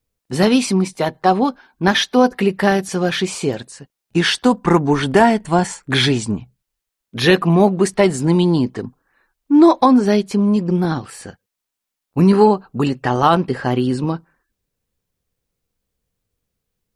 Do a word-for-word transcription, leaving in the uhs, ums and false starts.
в зависимости от того, на что откликается ваше сердце и что пробуждает вас к жизни. Джек мог бы стать знаменитым, но он за этим не гнался. У него были талант и харизма.